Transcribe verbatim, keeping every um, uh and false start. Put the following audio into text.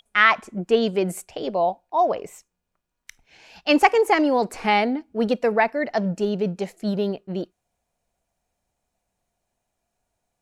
at David's table always. In Second Samuel ten, we get the record of David defeating the